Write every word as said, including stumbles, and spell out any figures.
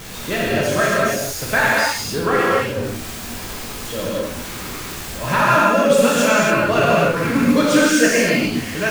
Yeah, that's right. That's the facts. You're right. So, well, how blow sunshine for blood? What you're saying?